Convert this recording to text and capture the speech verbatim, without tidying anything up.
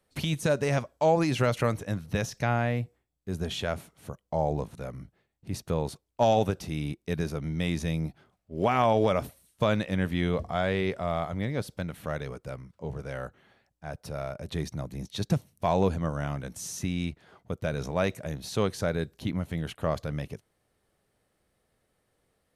pizza. They have all these restaurants, and this guy is the chef for all of them. He spills all the tea. It is amazing. Wow, what a fun interview. I, uh, I'm going to go spend a Friday with them over there at, uh, at Jason Aldean's just to follow him around and see what that is like. I am so excited. Keep my fingers crossed I make it.